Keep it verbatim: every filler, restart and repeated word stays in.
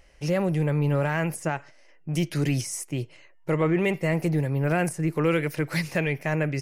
Parliamo di una minoranza di turisti, probabilmente anche di una minoranza di coloro che frequentano il cannabis